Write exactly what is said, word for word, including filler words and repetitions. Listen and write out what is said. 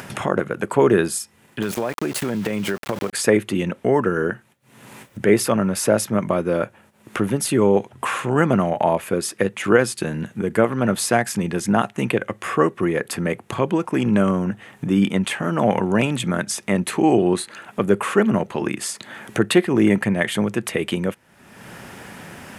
part of it. The quote is, "It is likely to endanger public safety in order, based on an assessment by the Provincial Criminal Office at Dresden, the government of Saxony does not think it appropriate to make publicly known the internal arrangements and tools of the criminal police, particularly in connection with the taking of..."